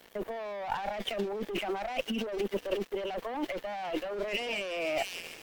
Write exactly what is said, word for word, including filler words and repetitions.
Eko arratxa mugitu xamarra, hiru aldiz etorri zirelako, eta gaur ere